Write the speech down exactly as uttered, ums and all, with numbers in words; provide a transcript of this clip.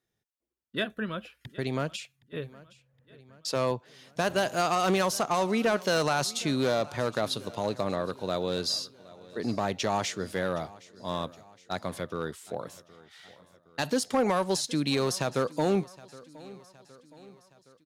Yeah, pretty much. Pretty much. Yeah. Pretty much. So that that uh, I mean, I'll I'll read out the last two uh, paragraphs of the Polygon article that was written by Josh Rivera uh, back on February fourth. At this point, Marvel Studios have their own